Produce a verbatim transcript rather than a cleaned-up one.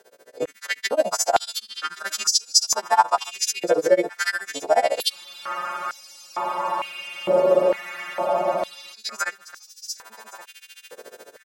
doing stuff. Like excuses like that, obviously, in a very curvy way.